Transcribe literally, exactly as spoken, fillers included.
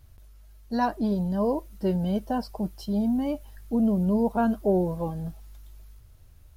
La ino demetas kutime ununuran ovon.